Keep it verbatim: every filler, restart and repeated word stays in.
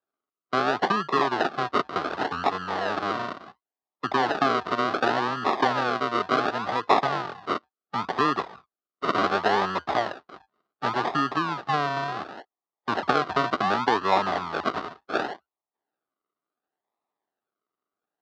There were two greatest pepper stations in Malibu. The Gulf City Islands generated a dozen hit songs, including Saturday in the Park, and if you read my mind, is therefore the number one on this list.